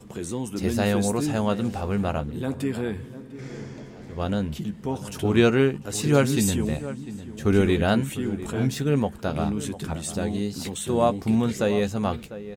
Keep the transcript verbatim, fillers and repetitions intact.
제사용으로 사용하던 밥을 말합니다. 요한은 조려를 치료할 수 있는데, 조려이란 음식을 먹다가 갑자기 식도와 분문 사이에서 막